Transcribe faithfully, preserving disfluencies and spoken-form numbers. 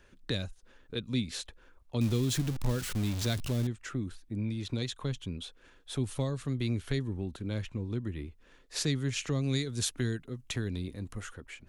death, at least, on those who depart from the exact line of truth in these nice questions, so far from being favorable to national liberty, savors strongly of the spirit of tyranny and proscription.